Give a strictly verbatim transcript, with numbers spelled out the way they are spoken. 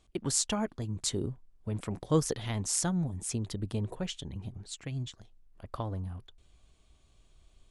It was startling, too, when from close at hand someone seemed to begin questioning him strangely by calling out,